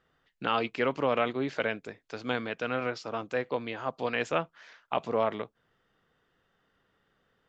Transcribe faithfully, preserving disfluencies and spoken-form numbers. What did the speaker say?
No, y quiero probar algo diferente. Entonces me meto en el restaurante de comida japonesa a probarlo.